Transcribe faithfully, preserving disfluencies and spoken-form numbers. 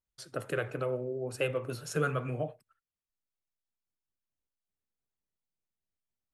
تفكيرك كده وسايبها سايبها المجموع.